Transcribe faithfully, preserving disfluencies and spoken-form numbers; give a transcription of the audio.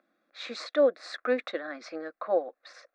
She stood scrutinizing a corpse.